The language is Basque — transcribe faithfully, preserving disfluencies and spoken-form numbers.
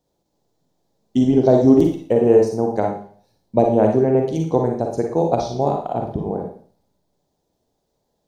Ibilgailurik ere ez neukan, baina Julenekin komentatzeko asmoa hartu nuen.